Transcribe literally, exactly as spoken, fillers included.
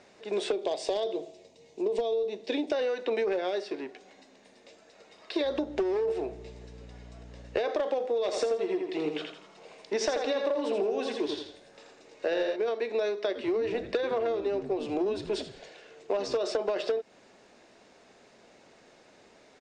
que no foi passado, no valor de trinta e oito mil reais, Felipe, que é do povo, é para a população de Rio Tinto. Isso aqui é para os músicos. É, meu amigo Nail está aqui hoje, a gente teve uma reunião com os músicos, uma situação bastante